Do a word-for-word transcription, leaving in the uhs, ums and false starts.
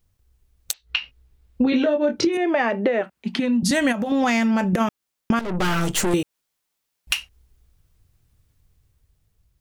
Wi lobo tie me adek ikin jemi abungwen madon manu ba chwe.